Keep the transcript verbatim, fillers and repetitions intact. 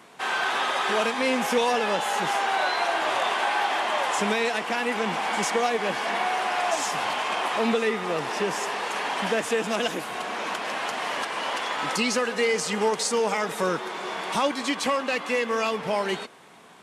What it means to all of us. To me, I can't even describe it. It's unbelievable. It's just the best days of my life. These are the days you work so hard for. How did you turn that game around, Pádraig?